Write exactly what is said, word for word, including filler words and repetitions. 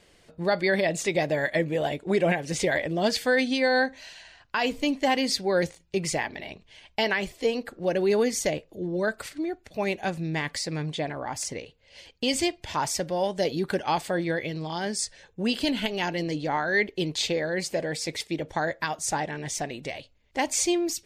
rub your hands together and be like, we don't have to see our in-laws for a year. I think that is worth examining. And I think, what do we always say? Work from your point of maximum generosity. Is it possible that you could offer your in-laws, we can hang out in the yard in chairs that are six feet apart outside on a sunny day? That seems